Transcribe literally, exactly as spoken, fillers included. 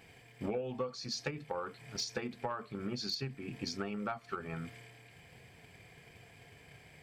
Waldoxie State Park, a state park in Mississippi, is named after him.